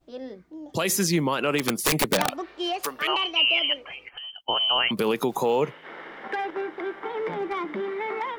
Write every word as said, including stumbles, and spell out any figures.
Places you might not even think about. The book is from under the table. Umbilical cord.